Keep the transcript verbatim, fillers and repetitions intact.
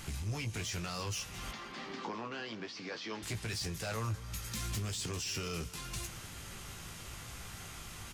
muy impresionados con una investigación que presentaron nuestros uh,